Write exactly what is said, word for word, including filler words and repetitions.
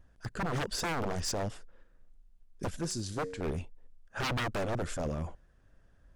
I couldn't help saying to myself, if this is victory, how about that other fellow?